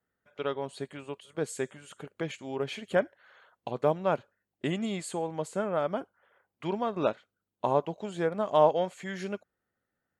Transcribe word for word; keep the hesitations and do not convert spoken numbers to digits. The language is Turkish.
Snapdragon sekiz yüz otuz beş, sekiz yüz kırk beş ile uğraşırken adamlar en iyisi olmasına rağmen durmadılar. A dokuz yerine A on Fusion'ı